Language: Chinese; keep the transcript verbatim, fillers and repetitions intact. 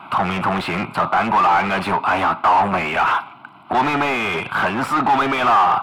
同名同姓找单过来，我就哎呀倒霉呀、啊！郭妹妹，恨死郭妹妹了！